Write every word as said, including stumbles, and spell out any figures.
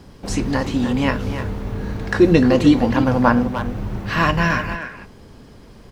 สิบนาทีเนี่ยคือหนึ่งนาทีผมทำไปประมาณห้าหน้า